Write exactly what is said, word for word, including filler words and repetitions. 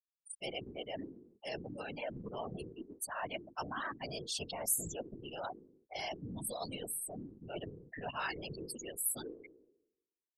Verebilirim. Eee, bu böyle brownie gibi bir tarif ama, hani, şekersiz yapılıyor. Eee, muzu alıyorsun, böyle püre hâline getiriyorsun.